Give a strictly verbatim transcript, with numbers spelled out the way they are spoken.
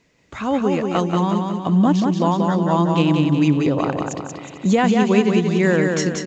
Probably, Probably a long, a much, much longer long game than we realized. Yeah, yeah he waited a year to,